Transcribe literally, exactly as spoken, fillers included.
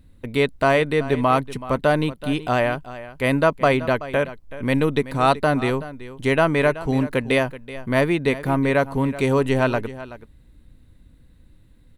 ਅੱਗੇ ਤਾਏ ਦੇ ਦਿਮਾਗ 'ਚ ਪਤਾ ਨੀ ਕੀ ਆਇਆ, ਕਹਿੰਦਾ ਭਾਈ ਡਾਕਟਰ ਮੈਨੂੰ ਦਿਖਾ ਤਾਂ ਦਿਓ ਜਿਹੜਾ ਮੇਰਾ ਖੂਨ ਕੱਢਿਆ, ਮੈਂ ਵੀ ਦੇਖਾਂ ਮੇਰਾ ਖੂਨ ਕਿਹੋ ਜਿਹਾ ਲੱਗਦਾ।